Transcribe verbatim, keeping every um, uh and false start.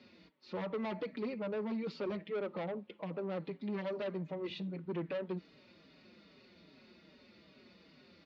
So automatically, whenever you select your account, automatically all that information will be returned in